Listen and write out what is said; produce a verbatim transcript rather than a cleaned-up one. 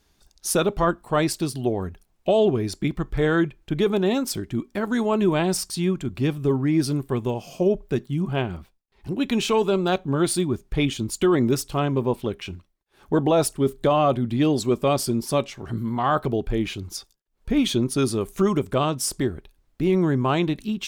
Set apart Christ as Lord. Always be prepared to give an answer to everyone who asks you to give the reason for the hope that you have. And we can show them that mercy with patience during this time of affliction. We're blessed with God who deals with us in such remarkable patience. Patience is a fruit of God's Spirit, being reminded each